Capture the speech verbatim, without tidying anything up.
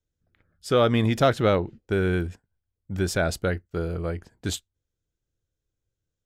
So, I mean, he talked about the this aspect, the like just